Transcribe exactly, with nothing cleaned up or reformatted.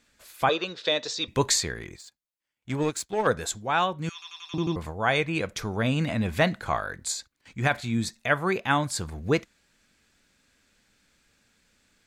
Fighting Fantasy book series. You will explore this wild new variety of terrain and event cards. You have to use every ounce of wit